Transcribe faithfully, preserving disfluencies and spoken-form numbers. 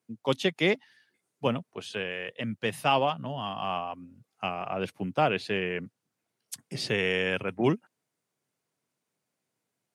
un coche que, bueno, pues eh, empezaba, ¿no? a, a, a despuntar ese, ese Red Bull.